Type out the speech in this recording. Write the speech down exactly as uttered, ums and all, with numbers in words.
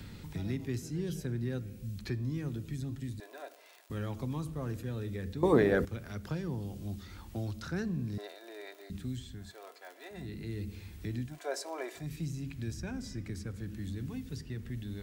Et l'épaissir, ça veut dire tenir de plus en plus de notes. Voilà, on commence par les faire des gâteaux, oh, et après, après on, on, on traîne les, les, les touches sur le clavier. Et, et, et de toute façon, l'effet physique de ça, c'est que ça fait plus de bruit parce qu'il n'y a plus de...